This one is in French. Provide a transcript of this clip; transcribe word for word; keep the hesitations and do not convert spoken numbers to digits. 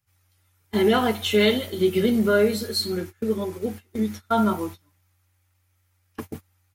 À l'heure actuelle, les Green Boys sont le plus grand groupe ultra marocain.